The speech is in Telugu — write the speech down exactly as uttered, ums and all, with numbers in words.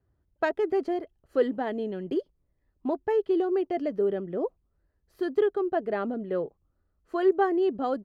పకదఝర్ ఫుల్బానీ నుండి ముప్పై కిలోమీటర్ల దూరంలో సుద్రుకుంప గ్రామంలో ఫుల్బానీ బౌద్ధ